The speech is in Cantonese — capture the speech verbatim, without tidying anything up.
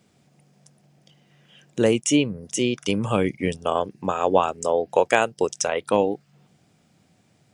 你知唔知點去元朗馬環路嗰間缽仔糕